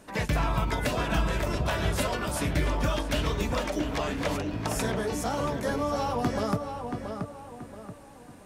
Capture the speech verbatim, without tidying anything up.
Estábamos fuera de ruta y eso no sirvió. Yo te lo digo en español. Se pensaron que no daba más.